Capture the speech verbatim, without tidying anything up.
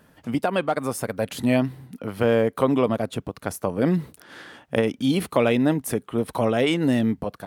Witamy bardzo serdecznie w konglomeracie podcastowym i w kolejnym cyklu, w kolejnym podcastie